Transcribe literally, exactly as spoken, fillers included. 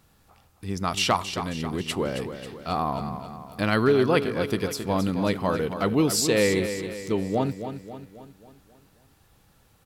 he's not shocked in any which way. Um, and I really like it. I think it's fun and lighthearted. I will say the one